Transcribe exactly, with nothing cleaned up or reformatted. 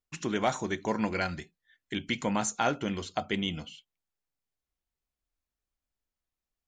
justo debajo de Corno Grande, el pico más alto en los Apeninos.